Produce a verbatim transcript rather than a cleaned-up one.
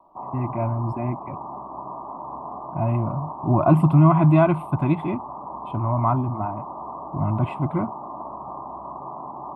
هيك انا مذاكر. ايوه، و1801 وواحد دي عارف في تاريخ ايه؟ عشان هو معلم معايا، ما عندكش فكرة؟